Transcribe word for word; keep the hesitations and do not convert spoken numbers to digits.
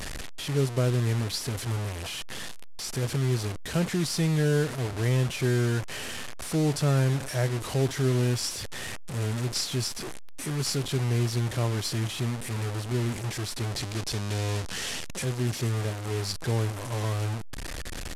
She goes by the name of Stephanie Nash. Stephanie is a country singer, a rancher, full-time agriculturalist, and it's just, it was such an amazing conversation, and it was really interesting to get to know everything that was going on